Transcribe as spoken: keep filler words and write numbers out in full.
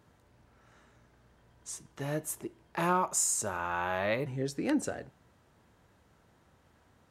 So that's the outside. Here's the inside.